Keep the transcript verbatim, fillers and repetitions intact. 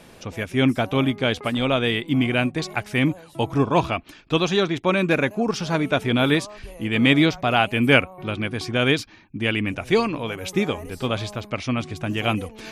Asociación Católica Española de Inmigrantes, ACCEM o Cruz Roja. Todos ellos disponen de recursos habitacionales y de medios para atender las necesidades de alimentación o de vestido de todas estas personas que están llegando.